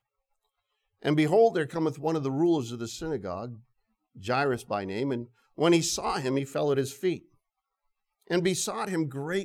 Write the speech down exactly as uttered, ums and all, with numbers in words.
And behold, there cometh one of the rulers of the synagogue, Jairus by name, and when he saw him, he fell at his feet, and besought him greatly